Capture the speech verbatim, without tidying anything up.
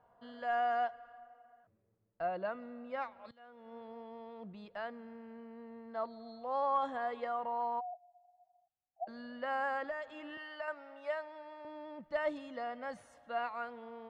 ألم يعلم بأن الله يرى كلا لئن لم ينته لنسفعا